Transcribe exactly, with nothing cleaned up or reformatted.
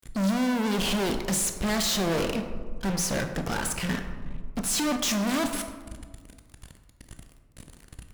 You we hate especially, observed the glass cat. It's your dreadful